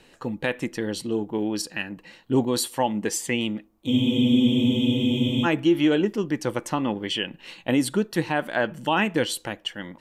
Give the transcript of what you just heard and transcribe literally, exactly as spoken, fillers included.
competitors' logos and logos from the same might give you a little bit of a tunnel vision, and it's good to have a wider spectrum